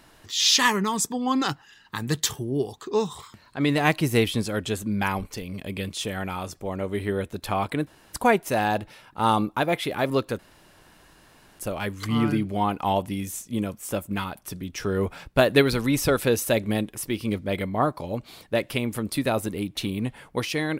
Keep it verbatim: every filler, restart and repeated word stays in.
Sharon Osbourne and the talk. Ugh. I mean, the accusations are just mounting against Sharon Osbourne over here at the talk, and it's quite sad. Um, I've actually, I've looked at, so I really want all these, you know, stuff not to be true. But there was a resurfaced segment, speaking of Meghan Markle, that came from two thousand eighteen, where Sharon